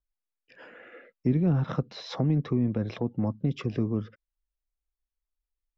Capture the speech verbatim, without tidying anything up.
Эргэн харахад Сумын төвийн барилгууд модны чөлөөгөөр